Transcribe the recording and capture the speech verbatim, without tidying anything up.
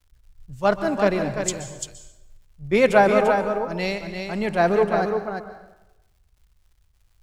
વર્તન કરી રહ્યા છે. બે ડ્રાઈવરો અને અન્ય ડ્રાઈવરો પણ